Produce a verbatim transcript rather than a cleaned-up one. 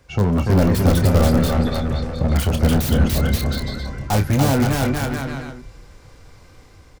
Solo nacionalistas catalanes para sostener sus intereses. Al final,